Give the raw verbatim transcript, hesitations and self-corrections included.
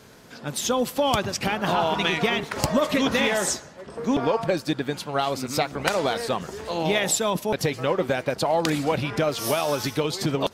And so far, that's kind of oh, happening man. again. Look at this. Good. Lopez did to Vince Morales mm-hmm. in Sacramento last summer. Oh. Yeah, so for take note of that. That's already what he does well as he goes to the